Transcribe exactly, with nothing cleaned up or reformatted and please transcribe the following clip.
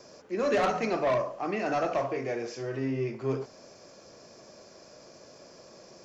You know the other thing about, I mean another topic that is really good